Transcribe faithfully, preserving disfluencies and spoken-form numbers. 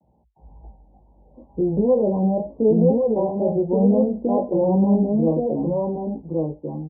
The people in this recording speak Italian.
Il duo della Mercedes porta secondo Roman Grosjean.